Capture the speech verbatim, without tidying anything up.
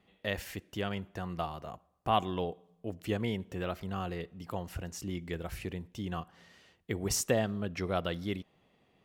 è effettivamente andata. Parlo ovviamente della finale di Conference League tra Fiorentina e West Ham, giocata ieri